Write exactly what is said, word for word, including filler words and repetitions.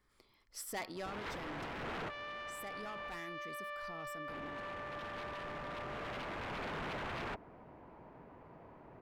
Set your agenda. Set your boundaries. Of course I'm going to.